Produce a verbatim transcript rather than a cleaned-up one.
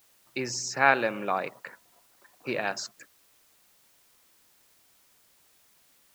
Is Salem like? He asked.